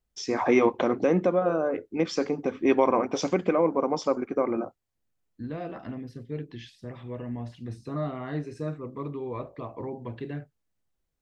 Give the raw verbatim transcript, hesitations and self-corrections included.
السياحيه والكلام ده. انت بقى نفسك انت في ايه بره؟ انت سافرت الاول بره مصر قبل كده ولا لا؟ لا لا، انا ما سافرتش الصراحه بره مصر، بس انا عايز اسافر برضو اطلع اوروبا كده.